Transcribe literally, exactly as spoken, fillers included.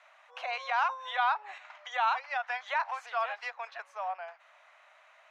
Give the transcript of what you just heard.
Okay, ja, ja, ja. Ja, denk, ja, und Sonne, die kommt jetzt Sonne.